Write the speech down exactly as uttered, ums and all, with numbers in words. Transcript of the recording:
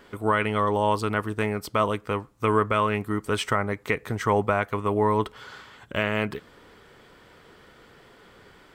writing our laws and everything. It's about like the the rebellion group that's trying to get control back of the world. And